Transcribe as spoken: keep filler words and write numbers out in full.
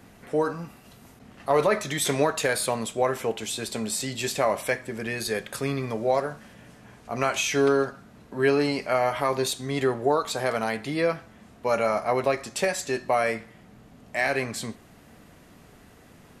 important. I would like to do some more tests on this water filter system to see just how effective it is at cleaning the water. I'm not sure really uh, how this meter works. I have an idea, but uh, I would like to test it by adding some